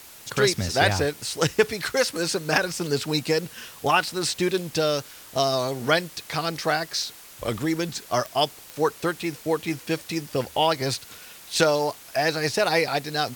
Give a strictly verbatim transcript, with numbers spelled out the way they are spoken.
Streets. Christmas, That's yeah. it. Hippie Christmas in Madison this weekend. Lots of the student uh, uh, rent contracts agreements are up for thirteenth, fourteenth, fifteenth of August. So, as I said, I, I did not